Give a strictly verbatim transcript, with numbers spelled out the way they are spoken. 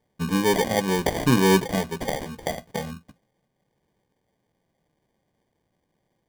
Google AdWords keyword advertising platform.